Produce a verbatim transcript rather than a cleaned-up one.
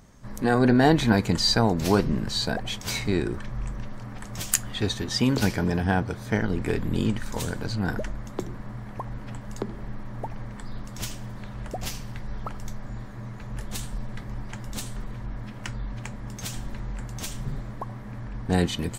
Now I would imagine I can sell wood and such too. It's just it seems like I'm going to have a fairly good need for it, doesn't it? Imagine if